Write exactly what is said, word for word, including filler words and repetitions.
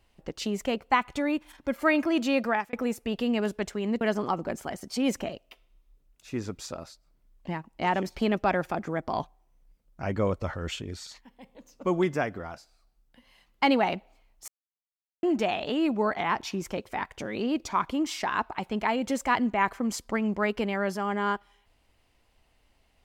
the Cheesecake Factory. But frankly, geographically speaking, it was between the who doesn't love a good slice of cheesecake. She's obsessed. Yeah. Adam's She's... peanut butter fudge ripple. I go with the Hershey's. But we digress. Anyway, one day we're at Cheesecake Factory talking shop. I think I had just gotten back from spring break in Arizona.